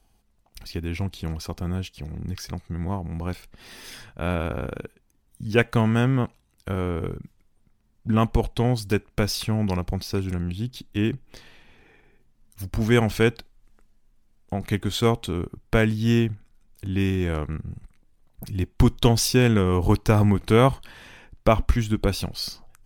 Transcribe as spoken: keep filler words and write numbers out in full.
parce qu'il y a des gens qui ont un certain âge qui ont une excellente mémoire, bon bref, euh, il y a quand même euh, l'importance d'être patient dans l'apprentissage de la musique, et vous pouvez en fait, en quelque sorte, pallier les, euh, les potentiels retards moteurs par plus de patience.